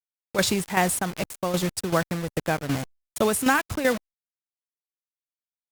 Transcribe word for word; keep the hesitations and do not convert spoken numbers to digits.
where she's had some exposure to working with the government. So it's not clear